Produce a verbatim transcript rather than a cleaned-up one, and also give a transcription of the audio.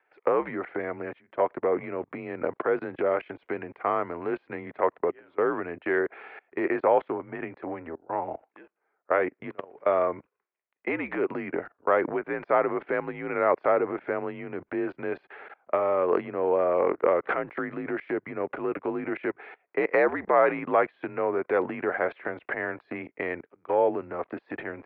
of your family, as you talked about, you know, being present, Josh, and spending time and listening. You talked about deserving it, Jared. It is also admitting to when you're wrong, right? You know, um, any good leader, right, with inside of a family unit, outside of a family unit, business, uh, you know, uh, uh, country leadership, you know, political leadership, everybody likes to know that that leader has transparency and gall enough to sit here and